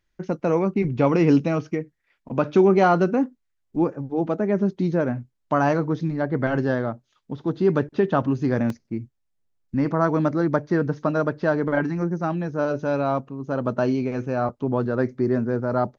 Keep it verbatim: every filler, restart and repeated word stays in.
सत्तर होगा कि जबड़े हिलते हैं उसके। और बच्चों को क्या आदत है, वो वो पता कैसा टीचर है, पढ़ाएगा कुछ नहीं, जाके बैठ जाएगा। उसको चाहिए बच्चे चापलूसी करें उसकी। नहीं पढ़ा कोई मतलब, बच्चे दस पंद्रह बच्चे आगे बैठ जाएंगे उसके सामने, सर सर आप सर बताइए कैसे, आप तो बहुत ज्यादा एक्सपीरियंस है सर, आप